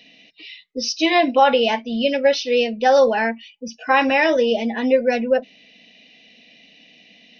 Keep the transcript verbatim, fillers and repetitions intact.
The student body at the University of Delaware is primarily an undergraduate